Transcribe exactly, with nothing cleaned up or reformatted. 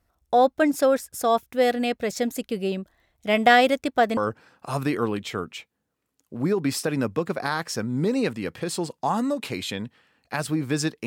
Open source സോഫ്റ്റ്‌വെയറിനെ പ്രശംസിക്കുകയും രണ്ടായിരത്തിപതിനാറ് of the early church. We'll be studying the book of Acts and many of the epistles on location as we visit